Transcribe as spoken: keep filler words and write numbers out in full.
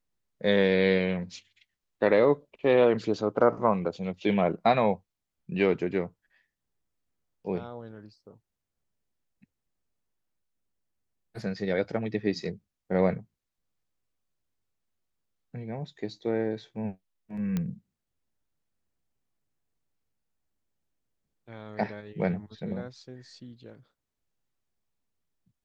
Eh, Creo que empieza otra ronda, si no estoy mal. Ah, no. Yo, yo, yo. Uy, Ah, bueno, listo. sencilla, había otra muy difícil. Pero bueno, digamos que esto es un... un- A ver, Ah, bueno, se me... adivinémosla sencilla.